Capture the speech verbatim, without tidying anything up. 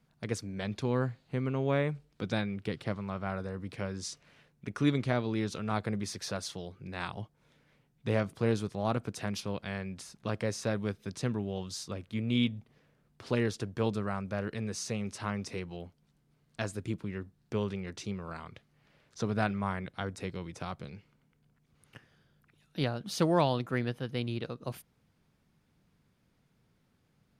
I guess, mentor him in a way, but then get Kevin Love out of there because the Cleveland Cavaliers are not going to be successful now. They have players with a lot of potential, and like I said with the Timberwolves, like you need players to build around that are in the same timetable as the people you're building your team around. So with that in mind, I would take Obi Toppin. Yeah, so we're all in agreement that they need a, a